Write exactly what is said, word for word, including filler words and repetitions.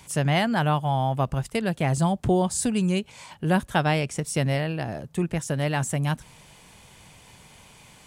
semaine. Alors, on va profiter de l'occasion pour souligner leur travail exceptionnel, tout le personnel enseignant.